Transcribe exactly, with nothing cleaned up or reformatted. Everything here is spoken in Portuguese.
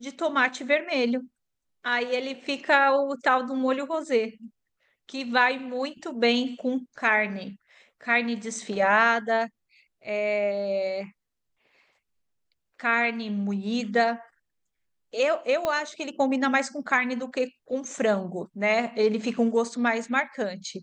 de tomate vermelho. Aí ele fica o tal do molho rosé, que vai muito bem com carne. Carne desfiada, é, carne moída. Eu, eu acho que ele combina mais com carne do que com frango, né? Ele fica um gosto mais marcante.